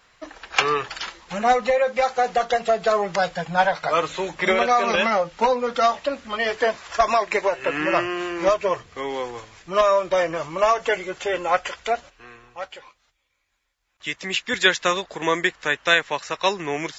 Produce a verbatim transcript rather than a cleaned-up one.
Мынау дерек жаққа даққанша жауыл байтады, нараққа. Бар суық кіріп өткен бе? Полный жауықтың, мұны ертен самал кеп өттік, мұна. Язор. Мынау ондайына, мынау жерге сен açıqтар, açıq. жетимиш бир жаштагы Курманбек Тайтаев аксакал номер